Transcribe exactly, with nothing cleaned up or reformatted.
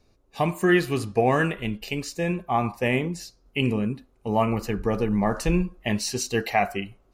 Humphreys was born in Kingston on Thames, England, along with her brother Martin and sister Cathy.